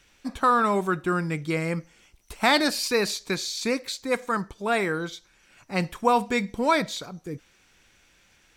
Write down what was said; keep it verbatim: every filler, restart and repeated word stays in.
turnover during the game, ten assists to six different players, and twelve big points.